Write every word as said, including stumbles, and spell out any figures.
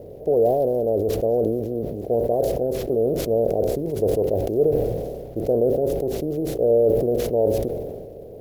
apoiar, né, na gestão ali de, de contatos com os clientes, né, ativos da sua carteira e também com os possíveis é, clientes novos que